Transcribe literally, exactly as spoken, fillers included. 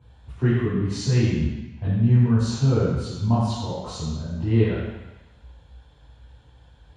frequently seen, and numerous herds of musk oxen and deer.